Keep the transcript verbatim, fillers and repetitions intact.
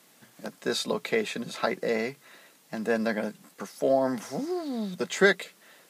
at this location is height A, and then they're going to perform the trick